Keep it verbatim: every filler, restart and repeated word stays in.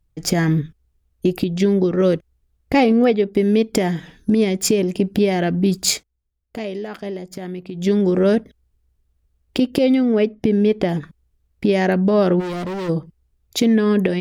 cham. I Kijungu Road. Ka ing'wejo pi mita mia achiel gi piero abich. Ka iloke Lacham I Kijungu Road. Kikenyo ng'wej pi mita piero aboro wi ariyo. Chinodo